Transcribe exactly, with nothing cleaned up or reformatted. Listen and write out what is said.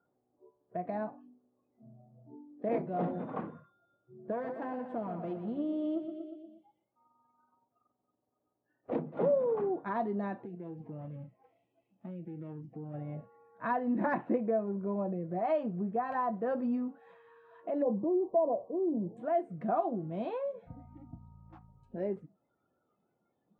Back out. There it goes. Third time the charm, baby. Ooh, I did not think that was going in. I didn't think that was going in. I did not think that was going in. But hey, we got our W and the boost of the East. Let's go, man. Let's